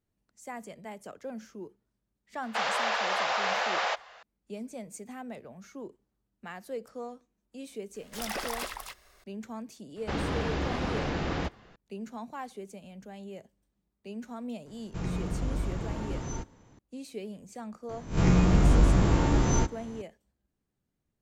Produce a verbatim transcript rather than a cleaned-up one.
下睑带矫正术、上睑下垂矫正术、眼睑其他美容术、麻醉科、医学检验科、临床体液血液专业、临床化学检验专业、临床免疫血清学专业、医学影像科、专业。